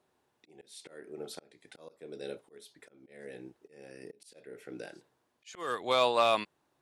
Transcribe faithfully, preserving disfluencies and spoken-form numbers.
you know, start Unam Sancta Catholicum, and then, of course, become Marin, uh, et cetera from then? Sure. Well, um,